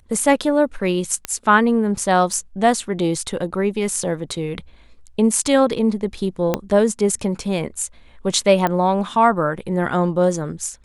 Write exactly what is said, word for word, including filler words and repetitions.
The secular priests, finding themselves thus reduced to a grievous servitude, instilled into the people those discontents which they had long harbored in their own bosoms.